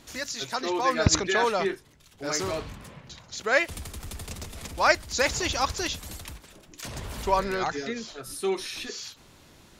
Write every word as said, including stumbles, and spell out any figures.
vierzig Let's kann ich bauen, der ist Controller. Oh mein so. Gott. Spray? White? sechzig? achtzig? zweihundert. Ja, das ist so shit.